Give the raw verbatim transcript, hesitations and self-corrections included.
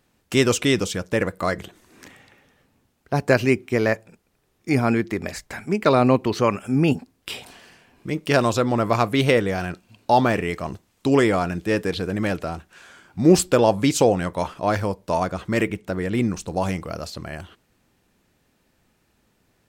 Kiitos, kiitos ja terve kaikille. Lähdetään liikkeelle ihan ytimestä. Minkälainen otus on minkki? Minkkihän on semmoinen vähän viheliäinen Amerikan tuliainen tieteelliseltä nimeltään Mustela vison, joka aiheuttaa aika merkittäviä linnustovahinkoja tässä meidän